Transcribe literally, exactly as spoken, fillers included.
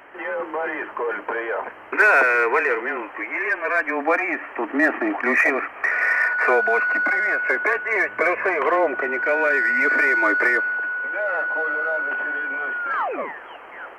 Я Борис, Коль, прием. Да, Валер, минутку. Елена, радио Борис, тут местный включил с области. Приветствую. пять девять плюсы, громко, Николаев, Ефремов, прием. Да, Коль, рад очередной встрече.